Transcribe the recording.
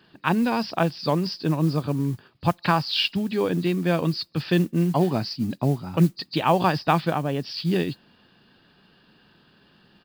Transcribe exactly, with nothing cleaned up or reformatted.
Anders als sonst in unserem Podcast-Studio, in dem wir uns befinden. Aura, Scene, Aura. Und die Aura ist dafür aber jetzt hier. Ich